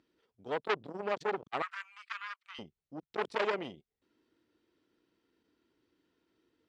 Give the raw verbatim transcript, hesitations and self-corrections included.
গত দু মাসের ভাড়া দেননি কেন আপনি? উত্তর চাই আমি।